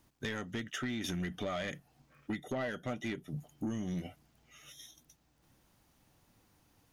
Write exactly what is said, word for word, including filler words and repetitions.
They are big trees and reply, require plenty of room.